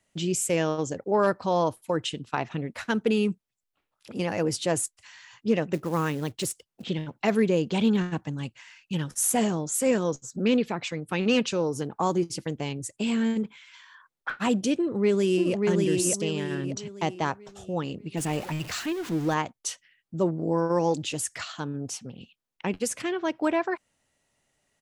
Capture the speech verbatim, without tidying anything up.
G sales at Oracle, a Fortune five hundred company. You know, it was just, you know, the grind, like just, you know, every day getting up and like, you know, sales, sales, manufacturing, financials, and all these different things. And I didn't really, really understand really, really, at that really, point because I, I kind of let the world just come to me. I just kind of like whatever